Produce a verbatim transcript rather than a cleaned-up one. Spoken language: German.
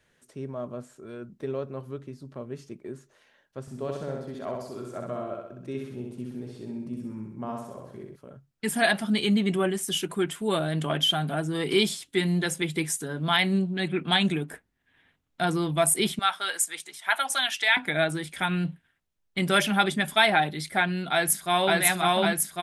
Thema, was äh, den Leuten auch wirklich super wichtig ist, was in Deutschland natürlich auch so ist, aber definitiv nicht in diesem Maße auf jeden Fall. Ist halt einfach eine individualistische Kultur in Deutschland. Also ich bin das Wichtigste, mein, mein Glück. Also was ich mache, ist wichtig. Hat auch seine Stärke. Also ich kann, in Deutschland habe ich mehr Freiheit. Ich kann als Frau als mehr Frau, machen, als Frau